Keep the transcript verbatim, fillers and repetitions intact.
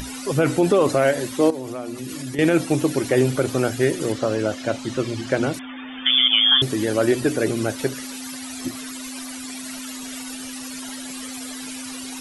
O sea, el punto, o sea, esto, o sea, viene el punto porque hay un personaje, o sea, de las cartitas mexicanas, y el valiente trae un machete.